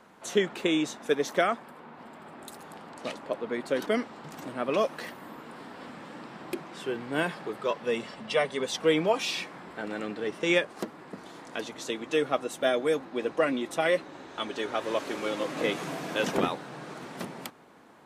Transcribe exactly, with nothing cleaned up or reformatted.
two keys for this car. Let's pop the boot open and have a look. So in there we've got the Jaguar screen wash, and then underneath here, as you can see, we do have the spare wheel with a brand new tyre, and we do have the locking wheel nut key as well.